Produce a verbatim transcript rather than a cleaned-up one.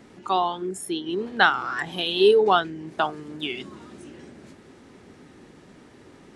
鋼線拿起運動員